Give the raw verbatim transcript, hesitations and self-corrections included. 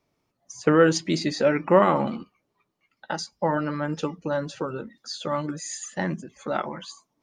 Several species are grown as ornamental plants for their strongly scented flowers.